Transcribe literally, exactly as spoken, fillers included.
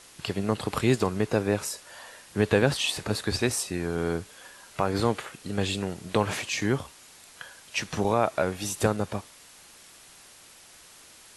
qu'il y avait une entreprise dans le métaverse. Le métaverse, tu sais pas ce que c'est, c'est euh, par exemple, imaginons dans le futur, tu pourras euh, visiter un appart.